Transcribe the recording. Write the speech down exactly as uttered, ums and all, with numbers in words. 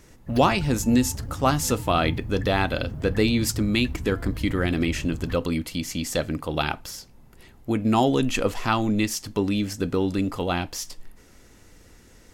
Why has NIST classified the data that they use to make their computer animation of the W T C seven collapse? Would knowledge of how NIST believes the building collapsed